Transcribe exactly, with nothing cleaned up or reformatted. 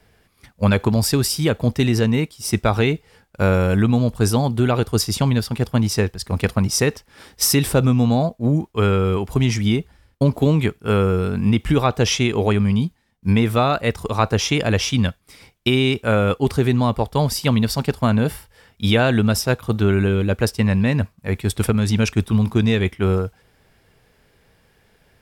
On a commencé aussi à compter les années qui séparaient euh, le moment présent de la rétrocession en dix-neuf cent quatre-vingt-dix-sept, parce qu'en quatre-vingt-dix-sept, c'est le fameux moment où, euh, au premier juillet, Hong Kong euh, n'est plus rattaché au Royaume-Uni, mais va être rattaché à la Chine. Et euh, autre événement important aussi, en dix-neuf cent quatre-vingt-neuf, il y a le massacre de le, la place Tiananmen, avec cette fameuse image que tout le monde connaît avec le...